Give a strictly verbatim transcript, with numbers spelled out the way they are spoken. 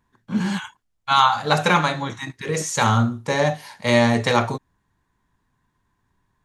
Ma la trama è molto interessante, eh, te la